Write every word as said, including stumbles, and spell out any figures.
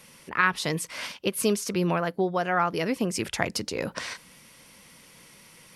options. It seems to be more like, well, what are all the other things you've tried to do?